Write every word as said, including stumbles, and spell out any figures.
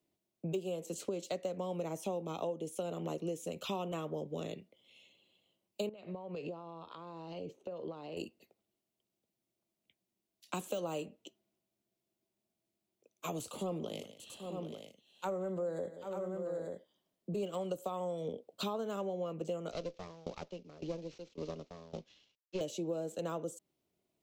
began to twitch. At that moment, I told my oldest son, I'm like, listen, call nine one one. In that moment, y'all, I felt like, I felt like I was crumbling, crumbling. I remember, I remember being on the phone, calling nine one one, but then on the other phone, I think my younger sister was on the phone. Yeah, she was. And I was